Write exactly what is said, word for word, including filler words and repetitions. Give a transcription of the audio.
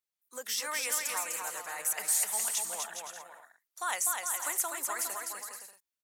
luxurious Italian leather bags, and so much more. Plus, Quince only works with